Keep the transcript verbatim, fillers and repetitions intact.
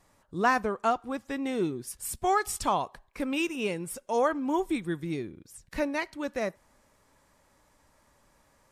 Lather up with the news, sports talk, comedians, or movie reviews. Connect with that